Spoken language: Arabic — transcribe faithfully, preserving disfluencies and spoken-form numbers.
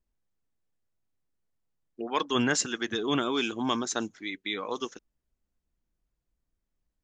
وبرضه الناس اللي بيضايقونا قوي اللي هم مثلا في بيقعدوا في